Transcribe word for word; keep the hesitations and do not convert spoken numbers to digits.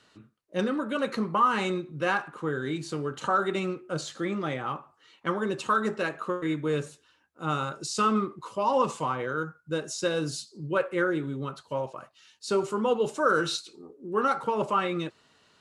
And then we're going to combine that query. So we're targeting a screen layout, and we're going to target that query with uh, some qualifier that says what area we want to qualify. So for mobile first, we're not qualifying it